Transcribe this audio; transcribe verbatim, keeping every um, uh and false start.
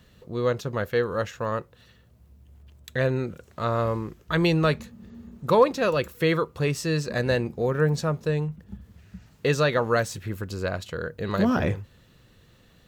We went to my favorite restaurant. And, um, I mean, like, going to, like, favorite places and then ordering something is, like, a recipe for disaster, in my Why? opinion.